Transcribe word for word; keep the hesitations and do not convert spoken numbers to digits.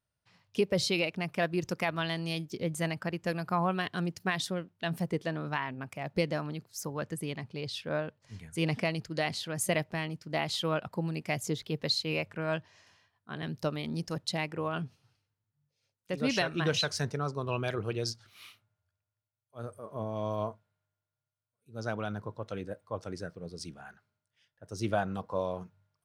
képességeknek kell birtokában lenni egy, egy zenekari tagnak, ahol má, amit máshol nem feltétlenül várnak el. Például mondjuk szó volt az éneklésről, igen. az énekelni tudásról, a szerepelni tudásról, a kommunikációs képességekről, a nem tudom én, nyitottságról. Tehát igazság, igazság szerint én azt gondolom erről, hogy ez a, a, a, igazából ennek a katalizátor az az Iván. Tehát az Ivánnak a